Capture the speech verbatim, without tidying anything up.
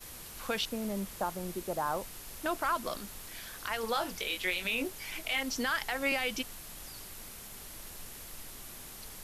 pushing and shoving to get out. No problem. I love daydreaming, and not every idea